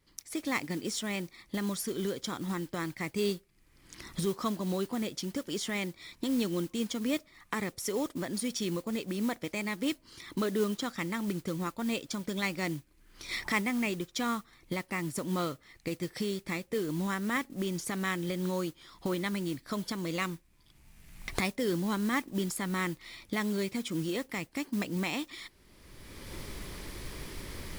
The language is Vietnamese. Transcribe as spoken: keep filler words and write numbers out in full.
xích lại gần Israel là một sự lựa chọn hoàn toàn khả thi. Dù không có mối quan hệ chính thức với Israel, nhưng nhiều nguồn tin cho biết Ả Rập Xê Út vẫn duy trì mối quan hệ bí mật với Tel Aviv, mở đường cho khả năng bình thường hóa quan hệ trong tương lai gần. Khả năng này được cho là càng rộng mở kể từ khi Thái tử Mohammed bin Salman lên ngôi hồi năm hai nghìn không trăm mười lăm. Thái tử Mohammed bin Salman là người theo chủ nghĩa cải cách mạnh mẽ